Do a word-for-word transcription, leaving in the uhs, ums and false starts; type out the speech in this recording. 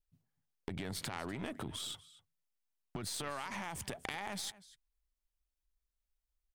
against Tyree Nichols. But, sir, I have to ask